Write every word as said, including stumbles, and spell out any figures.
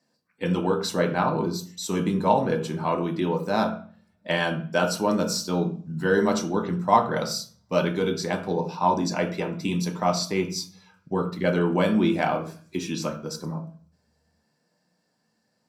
in the works right now is soybean gall midge, and how do we deal with that? And that's one that's still very much a work in progress, but a good example of how these I P M teams across states work together when we have issues like this come up.